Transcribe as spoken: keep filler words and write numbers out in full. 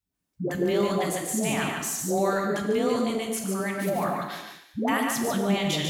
The bill as it stands, or the bill in its current form. That's what Manchin